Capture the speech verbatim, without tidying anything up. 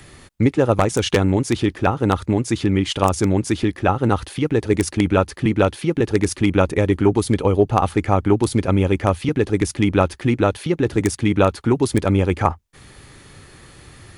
Mittlerer weißer Stern Mondsichel klare Nacht Mondsichel Milchstraße Mondsichel klare Nacht vierblättriges Kleeblatt Kleeblatt vierblättriges Kleeblatt Erde Globus mit Europa Afrika Globus mit Amerika vierblättriges Kleeblatt Kleeblatt vierblättriges Kleeblatt Globus mit Amerika